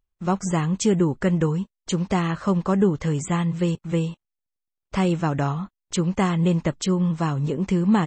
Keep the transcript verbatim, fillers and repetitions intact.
Vóc dáng chưa đủ cân đối, chúng ta không có đủ thời gian về, về. Thay vào đó, chúng ta nên tập trung vào những thứ mà